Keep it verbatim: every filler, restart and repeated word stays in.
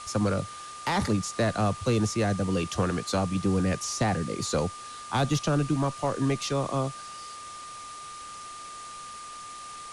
some of the athletes that uh, play in the C I A A tournament. So I'll be doing that Saturday. So I'm just trying to do my part and make sure uh,